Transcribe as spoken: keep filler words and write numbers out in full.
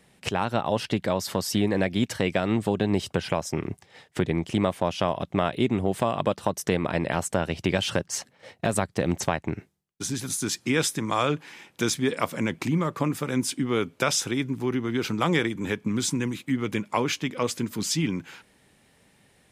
Klarer Ausstieg aus fossilen Energieträgern wurde nicht beschlossen. Für den Klimaforscher Ottmar Edenhofer aber trotzdem ein erster richtiger Schritt. Er sagte im Zweiten: Das ist jetzt das erste Mal, dass wir auf einer Klimakonferenz über das reden, worüber wir schon lange reden hätten müssen, nämlich über den Ausstieg aus den Fossilen.